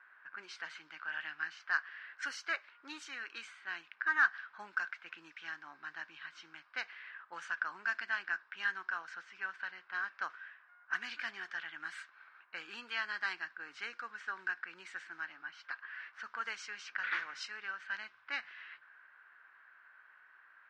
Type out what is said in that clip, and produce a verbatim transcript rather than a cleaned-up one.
に親しんでこられました。そしてにじゅういっさいから本格的にピアノを学び始めて、大阪音楽大学ピアノ科を卒業された後、アメリカに渡られます。インディアナ大学ジェイコブス音楽院に進まれました。そこで修士課程を修了されて、